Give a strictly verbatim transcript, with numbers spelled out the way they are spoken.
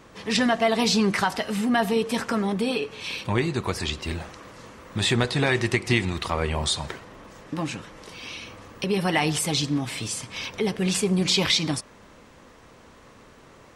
Je m'appelle Régine Kraft. Vous m'avez été recommandée... Oui, de quoi s'agit-il? Monsieur Matula est détective, nous travaillons ensemble. Bonjour. Eh bien voilà, il s'agit de mon fils. La police est venue le chercher dans...